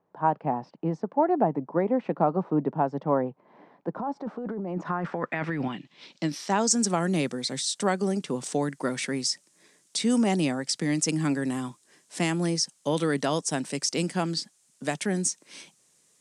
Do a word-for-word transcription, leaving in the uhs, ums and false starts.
podcast is supported by the Greater Chicago Food Depository. The cost of food remains high for everyone, and thousands of our neighbors are struggling to afford groceries. Too many are experiencing hunger now. Families, older adults on fixed incomes, veterans,